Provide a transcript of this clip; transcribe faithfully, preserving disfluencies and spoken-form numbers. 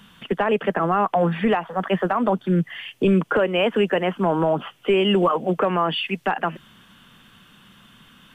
Twitter, les prétendants ont vu la saison précédente, donc ils, ils me connaissent ou ils connaissent mon, mon style ou, ou comment je suis. Dans